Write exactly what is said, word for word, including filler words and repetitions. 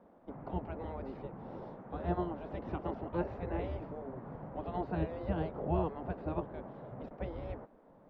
complètement modifié. Vraiment, je sais que certains sont assez naïfs ou ont tendance à le lire et y croire, mais en fait, il faut savoir qu'ils se payaient